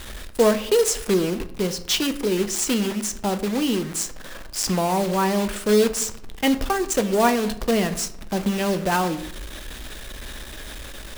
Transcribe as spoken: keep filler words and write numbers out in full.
for his food is chiefly seeds of weeds, small wild fruits, and parts of wild plants of no value.